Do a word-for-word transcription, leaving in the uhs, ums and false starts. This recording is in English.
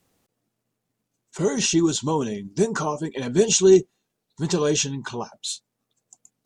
First she was moaning, then coughing, and eventually ventilation collapse.